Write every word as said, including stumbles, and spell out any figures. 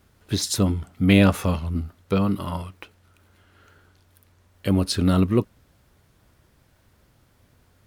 bis zum mehrfachen Burnout, emotionale Blockade.